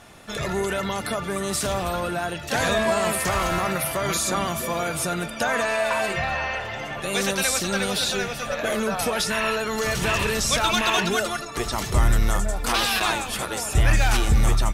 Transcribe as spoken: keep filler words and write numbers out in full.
Doubled up my cup and it's a whole lot of dirt. Where I'm from, I'm the first song Forbes on the thirty. They ain't never seen no shit. Brand new Porsche nine eleven red velvet inside my whip. Bitch, I'm burning up. Call it fire truck. They say I'm heating up. Bitch, I'm